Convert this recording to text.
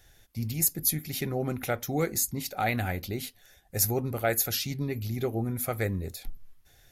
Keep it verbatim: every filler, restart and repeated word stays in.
Die diesbezügliche Nomenklatur ist nicht einheitlich, es wurden bereits verschiedene Gliederungen verwendet.